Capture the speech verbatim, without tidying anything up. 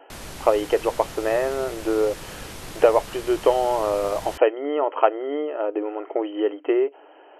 travailler quatre jours par semaine, de d'avoir plus de temps euh, en famille, entre amis, euh, des moments de convivialité.